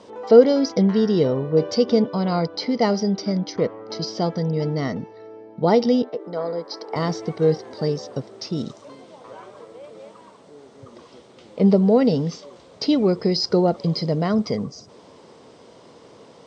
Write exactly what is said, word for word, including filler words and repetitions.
Photos and video were taken on our two thousand ten trip to southern Yunnan, widely acknowledged as the birthplace of tea. In the mornings, tea workers go up into the mountains.